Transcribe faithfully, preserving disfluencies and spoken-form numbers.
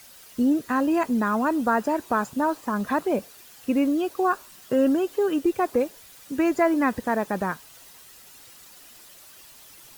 ᱤᱧ ᱟᱞᱮᱭᱟᱜ ᱱᱟᱣᱟᱱ ᱵᱟᱡᱟᱨ ᱯᱟᱥᱱᱟᱣ ᱥᱟᱸᱜᱷᱟᱨ ᱨᱮ ᱠᱤᱨᱤᱧᱤᱭᱟᱹ ᱠᱚᱣᱟᱜ ᱟᱹᱱᱟᱹᱭᱠᱟᱹᱣ ᱤᱫᱤ ᱠᱟᱛᱮ ᱵᱮᱡᱟᱨᱤᱧ ᱟᱴᱠᱟᱨ ᱟᱠᱟᱫᱟ ᱾